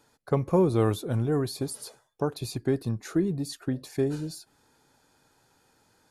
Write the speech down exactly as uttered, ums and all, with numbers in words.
Composers and lyricists participate in three discrete phases.